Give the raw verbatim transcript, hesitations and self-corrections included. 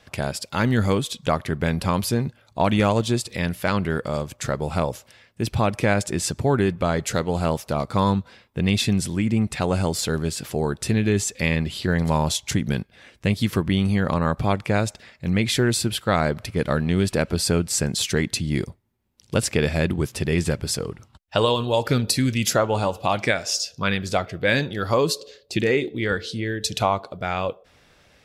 I'm your host, Doctor Ben Thompson, audiologist and founder of Treble Health. This podcast is supported by treble health dot com, the nation's leading telehealth service for tinnitus and hearing loss treatment. Thank you for being here on our podcast, and make sure to subscribe to get our newest episodes sent straight to you. Let's get ahead with today's episode. Hello and welcome to the Treble Health Podcast. My name is Doctor Ben, your host. Today we are here to talk about